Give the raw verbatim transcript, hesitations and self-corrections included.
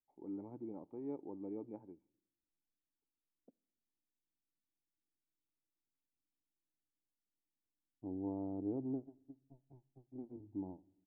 ولا مهدي بن عطية ولا رياض محرز؟ هو رياض محرز